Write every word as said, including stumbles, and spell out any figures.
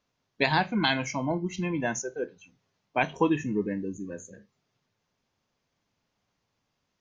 به حرف من و شما گوش نمیدن ستاره جون. باید خودشون رو بندازی وسط.